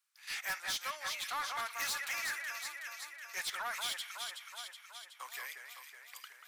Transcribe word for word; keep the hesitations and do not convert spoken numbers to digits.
And the stone he's talking about isn't Peter. It's Christ. Okay?